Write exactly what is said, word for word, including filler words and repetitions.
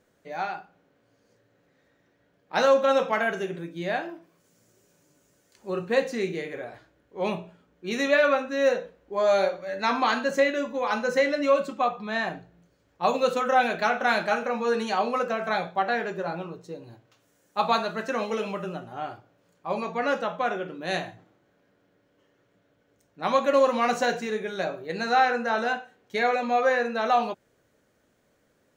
யா அதை உட்காந்து படம் எடுத்துக்கிட்டு இருக்கிய, ஒரு பேச்சு கேட்குற. ஓ இதுவே வந்து நம்ம அந்த சைடுக்கு அந்த சைட்லேருந்து யோசிச்சு பார்ப்போமே. அவங்க சொல்கிறாங்க கலட்டுறாங்க, கலட்டுற போது நீங்கள் அவங்களும் கலட்டுறாங்க, படம் எடுக்கிறாங்கன்னு வச்சுங்க. அப்போ அந்த பிரச்சனை உங்களுக்கு மட்டும்தானா? அவங்க பண்ண தப்பாக இருக்கட்டுமே. நமக்குன்னு ஒரு மனசாட்சி இருக்குல்ல. என்னதான் இருந்தாலும் கேவலமாகவே இருந்தாலும் அவங்க